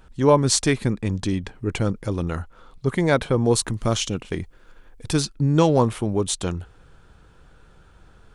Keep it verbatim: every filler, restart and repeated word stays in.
"You are mistaken indeed," returned Eleanor, looking at her most compassionately. "It is no one from Woodston."